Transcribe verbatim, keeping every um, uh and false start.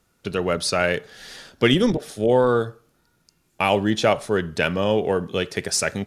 to their website. But even before I'll reach out for a demo or like take a second